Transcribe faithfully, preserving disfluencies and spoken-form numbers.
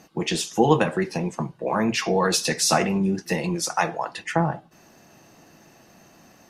which is full of everything from boring chores to exciting new things I want to try.